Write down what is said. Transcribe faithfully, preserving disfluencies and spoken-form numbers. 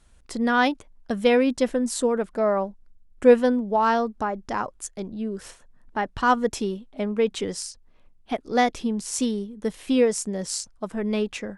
Tonight, a very different sort of girl, driven wild by doubts and youth, by poverty and riches, had let him see the fierceness of her nature.